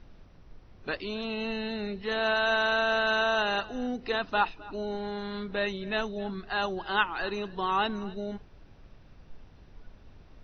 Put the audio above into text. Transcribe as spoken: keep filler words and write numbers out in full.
فإن جاءوك فاحكم بينهم أو أعرض عنهم